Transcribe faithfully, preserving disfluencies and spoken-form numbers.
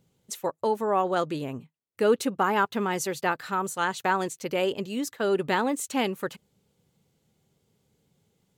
for overall well-being. Go to bioptimizers.com slash balance today and use code balance ten for... T-